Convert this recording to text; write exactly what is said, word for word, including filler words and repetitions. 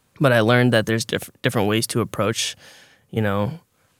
But I learned that there's diff- different ways to approach, you know,